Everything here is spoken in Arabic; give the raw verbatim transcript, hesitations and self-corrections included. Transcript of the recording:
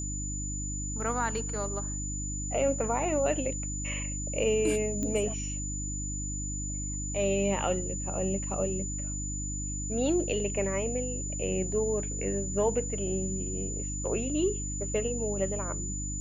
برافو عليكي والله. ايوه متابعايا بقول لك. إيه ماشي. إيه هقول لك هقول لك هقول لك مين اللي كان عامل إيه دور الضابط الإسرائيلي في فيلم ولاد العم؟